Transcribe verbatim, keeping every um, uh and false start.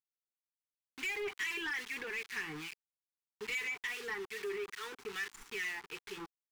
Ndere Island yudore kanye? Ndere Island yudore e kaunti mar Siaya e piny